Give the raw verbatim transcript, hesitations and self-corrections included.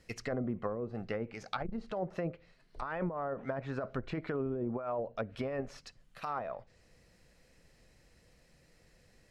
it's going to be Burroughs and Dake is I just don't think Aymar matches up particularly well against Kyle.